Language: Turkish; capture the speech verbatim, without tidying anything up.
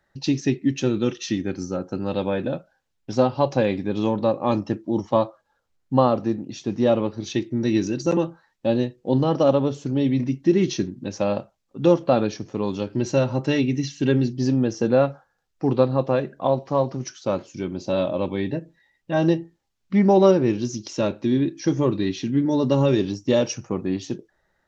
Gideceksek üç ya da dört kişi gideriz zaten arabayla. Mesela Hatay'a gideriz. Oradan Antep, Urfa, Mardin, işte Diyarbakır şeklinde gezeriz ama yani onlar da araba sürmeyi bildikleri için mesela dört tane şoför olacak. Mesela Hatay'a gidiş süremiz bizim mesela buradan Hatay altı altı buçuk saat sürüyor mesela arabayla. Yani bir mola veririz iki saatte bir şoför değişir. Bir mola daha veririz diğer şoför değişir.